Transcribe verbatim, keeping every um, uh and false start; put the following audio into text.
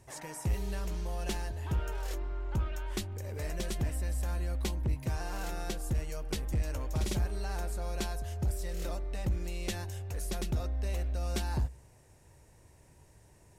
Es que se enamoran, bebé, no es necesario complicarse. Yo prefiero pasar las horas haciéndote mía, besándote toda.